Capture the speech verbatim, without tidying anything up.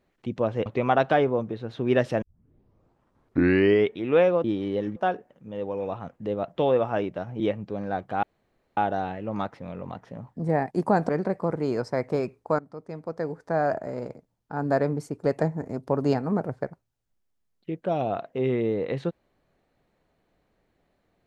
Tipo así, estoy en Maracaibo, empiezo a subir hacia el... Y luego, y el tal, me devuelvo baja, de, ba- todo de bajadita. Y entro en la cara, es lo máximo, es lo máximo. Ya, ¿y cuánto el recorrido? O sea, que ¿cuánto tiempo te gusta eh, andar en bicicleta eh, por día, no me refiero? Chica, eh, eso